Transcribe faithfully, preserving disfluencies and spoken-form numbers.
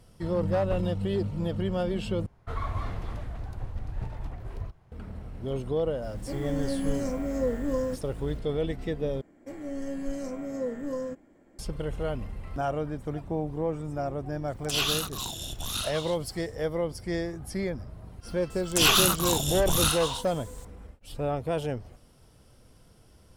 Organa ne, pri, ne prima više od... Još gore, a cijene su strahovito velike da se prehrani. Narod je toliko ugrožen, narod nema hleba da jede. Evropske, evropske cijene. Sve teže i teže borbe za opstanak. Šta da vam kažem,